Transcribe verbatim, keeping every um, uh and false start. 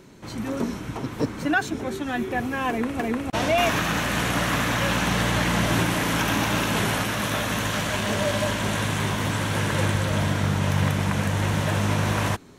Se no si possono alternare uno e uno.